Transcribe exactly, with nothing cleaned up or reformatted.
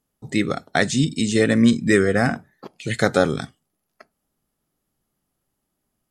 cautiva allí y Jeremy deberá rescatarla.